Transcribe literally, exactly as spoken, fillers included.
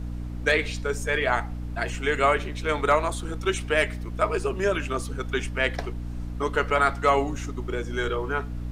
desta Série A. Acho legal a gente lembrar o nosso retrospecto. Tá mais ou menos nosso retrospecto no Campeonato Gaúcho do Brasileirão, né?